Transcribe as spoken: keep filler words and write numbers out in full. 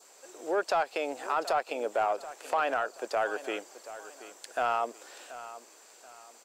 we're talking, we're I'm talking, talking about talking fine art photography. Fine art photography. Um, um,